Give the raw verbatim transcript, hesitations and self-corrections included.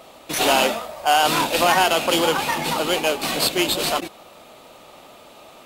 Today. Um, if I had, I probably would have written a, a speech or something.